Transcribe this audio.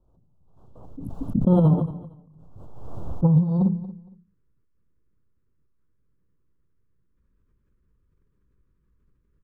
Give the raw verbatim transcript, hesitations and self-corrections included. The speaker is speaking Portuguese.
Hum. Uhum.